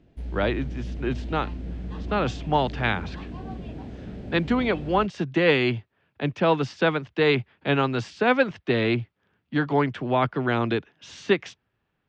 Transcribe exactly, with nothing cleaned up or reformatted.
right? It's, it's not it's not a small task. And doing it once a day until the seventh day. And on the seventh day, you're going to walk around it six